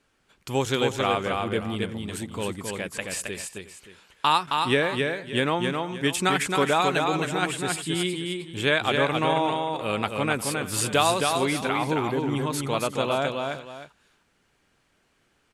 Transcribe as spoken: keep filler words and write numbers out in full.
tvořili, tvořili právě, právě hudební nebo muzikologické texty. A je, je jenom, jenom věčná škoda, škoda nebo možná štěstí, že Adorno, Adorno nakonec, nakonec vzdal, vzdal svoji dráhu hudebního skladatele